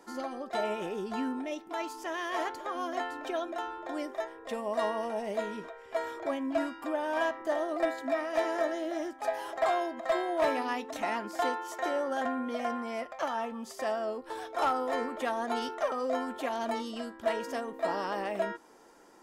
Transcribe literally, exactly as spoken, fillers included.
All day you make my sad heart jump with joy. When you grab those mallets, oh boy, I can't sit still a minute. I'm so, oh Johnny, oh Johnny, you play so fine.